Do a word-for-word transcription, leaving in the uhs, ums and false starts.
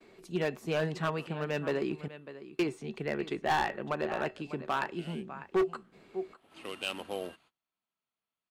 you know, it's the only time we can remember that you can do this and you can never do that and whatever. Like you can buy, you can book, book, throw it down the hole.